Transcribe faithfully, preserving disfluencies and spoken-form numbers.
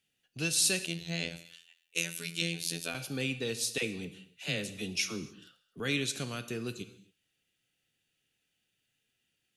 The second half, every game since I made that statement has been true. Raiders come out there looking